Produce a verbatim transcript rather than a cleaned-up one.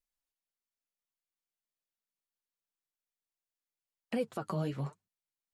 Ritvakoivu.